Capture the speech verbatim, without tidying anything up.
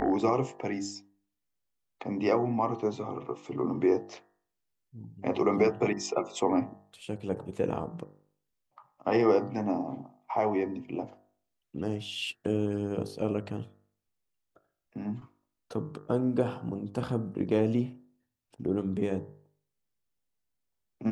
وظهر في باريس. كان دي أول مرة تظهر في الأولمبياد، كانت أولمبياد باريس ألف وتسعمية. انت شكلك بتلعب. أيوة يا ابني، أنا حاوي يا ابني في اللعبة. ماشي، أه، أسألك أنا. مم. طب أنجح منتخب رجالي في الأولمبياد؟